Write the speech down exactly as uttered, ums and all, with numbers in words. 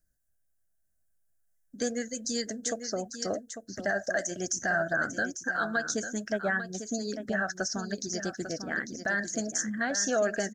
Denize girdim, çok Denize soğuktu. girdim, çok Biraz soğuktu. aceleci Biraz davrandım aceleci ama davrandım kesinlikle ama gelmesi kesinlikle bir hafta sonra gelmesi bir hafta gidilebilir sonra yani. Ben gidilebilir senin için yani. her Ben şeyi senin organize için